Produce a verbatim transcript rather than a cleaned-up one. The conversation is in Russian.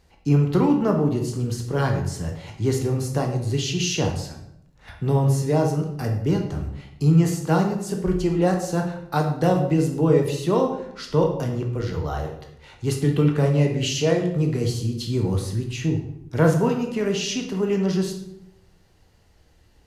Им трудно будет с ним справиться, если он станет защищаться. Но он связан обетом и не станет сопротивляться, отдав без боя все, что они пожелают, если только они обещают не гасить его свечу. Разбойники рассчитывали на жестокость.